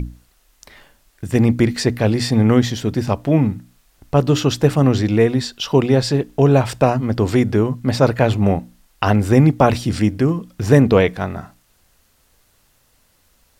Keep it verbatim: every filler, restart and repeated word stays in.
Δεν υπήρξε καλή συνεννόηση στο τι θα πούν. Πάντως ο Στέφανος Ζηλέλης σχολίασε όλα αυτά με το βίντεο με σαρκασμό. Αν δεν υπάρχει βίντεο, δεν το έκανα.